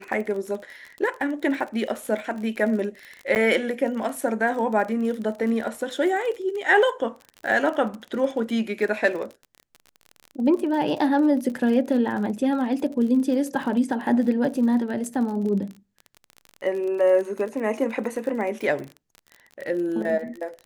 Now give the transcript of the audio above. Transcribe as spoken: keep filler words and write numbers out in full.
حاجة بالضبط. لأ، ممكن حد يقصّر، حد يكمّل، آآ اللي كان مقصّر ده هو بعدين يفضل تاني يقصّر شوية عادي يعني علاقة، علاقة بتروح وتيجي كده حلوة. طب انتي بقى ايه اهم الذكريات اللي عملتيها مع عيلتك واللي انتي لسه حريصة لحد دلوقتي انها تبقى لسه موجودة؟ الذكريات مع عيلتي أنا باحب أسافر مع عيلتي أوي. ال اه